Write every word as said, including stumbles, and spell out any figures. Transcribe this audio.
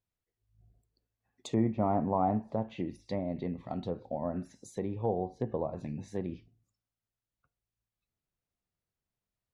Two giant lion statues stand in front of Oran's City Hall symbolizing the city.